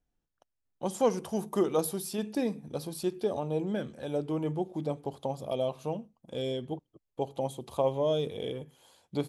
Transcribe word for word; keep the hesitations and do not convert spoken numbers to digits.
En soi, je trouve que la société, la société en elle-même, elle a donné beaucoup d'importance à l'argent et beaucoup d'importance au travail et de